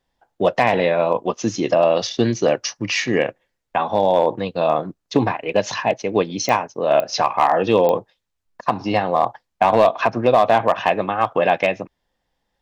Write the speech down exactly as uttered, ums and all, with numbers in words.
我带了我自己的孙子出去，然后那个就买了一个菜，结果一下子小孩儿就看不见了，然后还不知道待会儿孩子妈回来该怎么。